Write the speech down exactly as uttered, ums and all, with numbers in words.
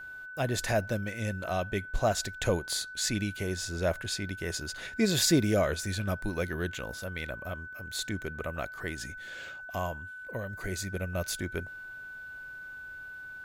I just had them in uh, big plastic totes, C D cases after C D cases. These are C D Rs. These are not bootleg originals. I mean, I'm I'm, I'm stupid, but I'm not crazy. Um, or I'm crazy, but I'm not stupid.